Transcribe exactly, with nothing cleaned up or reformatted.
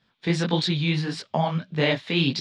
visible to users on their feed.